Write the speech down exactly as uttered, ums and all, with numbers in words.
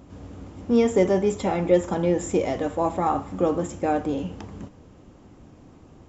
years later these challenges continue to sit at the forefront of global security